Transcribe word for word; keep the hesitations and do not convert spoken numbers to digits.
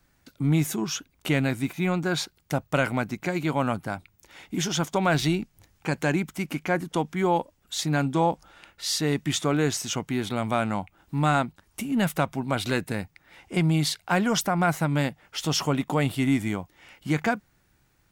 μύθους και αναδεικνύοντας τα πραγματικά γεγονότα. Ίσως αυτό μαζί καταρρίπτει και κάτι το οποίο συναντώ σε επιστολές τις οποίες λαμβάνω. Μα τι είναι αυτά που μας λέτε? Εμείς αλλιώς τα μάθαμε στο σχολικό εγχειρίδιο. Για κάποιους